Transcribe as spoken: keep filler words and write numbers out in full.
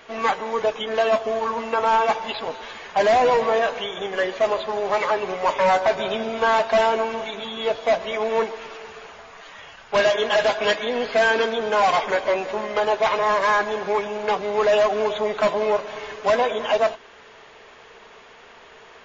معدودة ليقولن ما يحبسه ألا يوم يأتيهم ليس مصروفا عنهم وحاق بهم ما كانوا به يستهزئون ولئن أذقنا الإنسان منا رحمة ثم نزعناها منه إنه ليئوس كفور ولئن أذقنا